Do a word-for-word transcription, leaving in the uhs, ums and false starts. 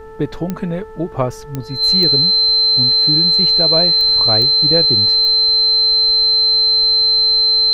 Betrunkene Opas musizieren und fühlen sich dabei frei wie der Wind.